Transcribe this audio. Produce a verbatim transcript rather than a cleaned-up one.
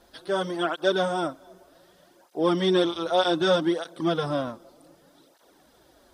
الأحكام أعدلها ومن الآداب أكملها.